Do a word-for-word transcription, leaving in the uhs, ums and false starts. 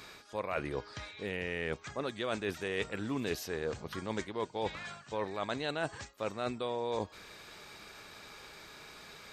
por radio. Eh, bueno, llevan desde el lunes, eh, o si no me equivoco, por la mañana, Fernando